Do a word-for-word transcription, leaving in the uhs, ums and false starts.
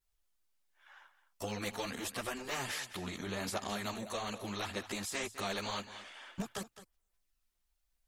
Kolmikon ystävä Nash tuli yleensä aina mukaan, kun lähdettiin seikkailemaan, mutta